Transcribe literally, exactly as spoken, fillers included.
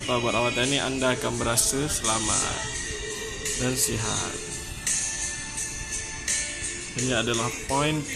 Sahabat awal ini Anda akan merasa selamat dan sihat. Ini adalah poin